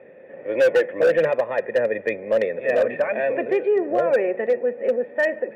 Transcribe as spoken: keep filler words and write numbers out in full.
There was no great promotion. They didn't have a hype. They didn't have any big money in the yeah, promotion. Um, but did you worry that it was it was so successful